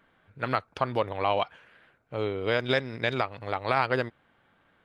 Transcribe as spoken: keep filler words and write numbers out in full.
น้ำหนักท่อนบนของเราอ่ะเออก็เล่นเน้นหลังหลังล่างก็จะ